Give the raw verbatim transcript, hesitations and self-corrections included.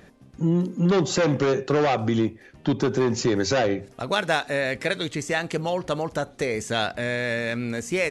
non sempre trovabili tutte e tre insieme, sai? Ma guarda, eh, credo che ci sia anche molta molta attesa, eh, si è